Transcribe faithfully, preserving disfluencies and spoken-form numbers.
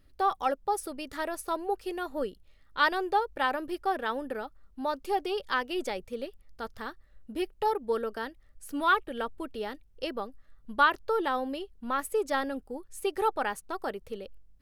ତ ଅଳ୍ପ ସୁବିଧାର ସମ୍ମୁଖୀନ ହୋଇ ଆନନ୍ଦ ପ୍ରାରମ୍ଭିକ ରାଉଣ୍ଡର ମଧ୍ୟ ଦେଇ ଆଗେଇ ଯାଇଥିଲେ ତଥା ଭିକ୍ଟର ବୋଲୋଗାନ, ସ୍ମ୍ୱାଟ ଲପୁଟିଆନ ଏବଂ ବାର୍ତୋଲୋମିଓ ମାସିଜାନଙ୍କୁ ଶୀଘ୍ର ପରାସ୍ତ କରିଥିଲେ ।